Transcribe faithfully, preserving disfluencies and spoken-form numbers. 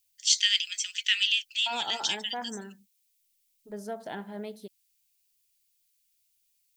تشتغلي، ما انت ممكن تعملي الاثنين اه ولا انت اه انا شايفه ان ده صح؟ فاهمة. بالظبط انا فاهماكي.